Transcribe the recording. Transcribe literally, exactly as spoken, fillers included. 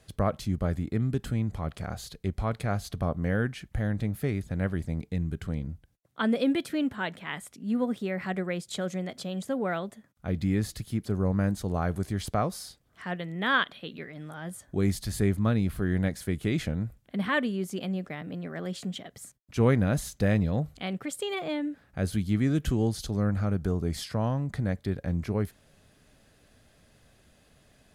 is brought to you by the In Between Podcast, a podcast about marriage, parenting, faith, and everything in between. On the In Between Podcast, you will hear how to raise children that change the world, ideas to keep the romance alive with your spouse, how to not hate your in-laws, ways to save money for your next vacation, and how to use the Enneagram in your relationships. Join us, Daniel, and Christina M., as we give you the tools to learn how to build a strong, connected, and joyful